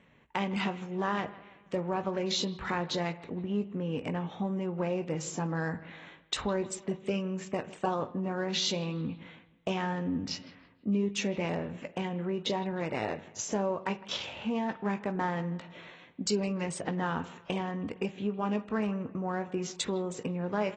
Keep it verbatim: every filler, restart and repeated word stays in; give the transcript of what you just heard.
and have let the Revelation Project lead me in a whole new way this summer towards the things that felt nourishing and nutritive and regenerative. So I can't recommend doing this enough. And if you want to bring more of these tools in your life,